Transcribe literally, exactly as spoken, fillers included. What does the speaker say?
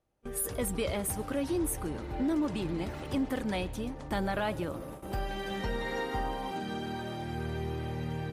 З ес бі ес українською на мобільних, в інтернеті та на радіо.